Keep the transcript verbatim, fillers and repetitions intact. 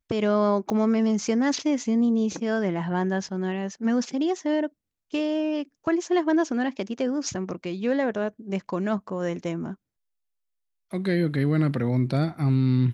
Pero como me mencionaste desde un inicio de las bandas sonoras, me gustaría saber qué, cuáles son las bandas sonoras que a ti te gustan, porque yo la verdad desconozco del tema. Ok, ok, buena pregunta. Am,